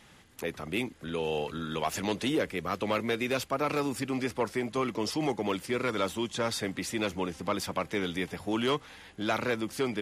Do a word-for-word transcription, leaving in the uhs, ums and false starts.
Eh, también lo, lo va a hacer Montilla, que va a tomar medidas para reducir un diez por ciento el consumo, como el cierre de las duchas en piscinas municipales a partir del diez de julio, la reducción de